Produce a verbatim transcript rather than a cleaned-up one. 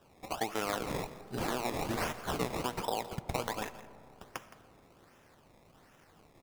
Trouvez alors zéro six quatre cent trente Padré.